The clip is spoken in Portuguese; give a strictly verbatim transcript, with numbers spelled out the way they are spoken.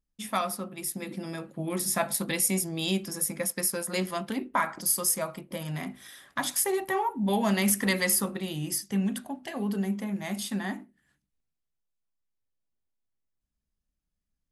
gente fala sobre isso meio que no meu curso, sabe? Sobre esses mitos, assim, que as pessoas levantam, o impacto social que tem, né? Acho que seria até uma boa, né, escrever sobre isso. Tem muito conteúdo na internet, né?